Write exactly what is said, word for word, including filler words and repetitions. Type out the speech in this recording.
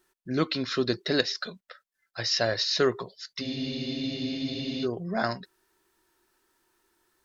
Looking through the telescope, I saw a circle of steel round it.